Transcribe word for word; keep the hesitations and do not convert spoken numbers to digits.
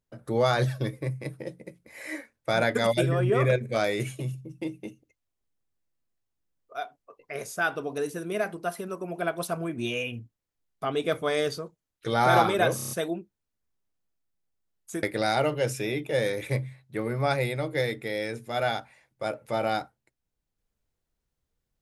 actual para acabar de Digo hundir yo. el país. Ah, exacto, porque dices, mira, tú estás haciendo como que la cosa muy bien. Para mí que fue eso. Pero mira, Claro, según, eh, sí, claro que sí, que yo me imagino que, que es para, para, para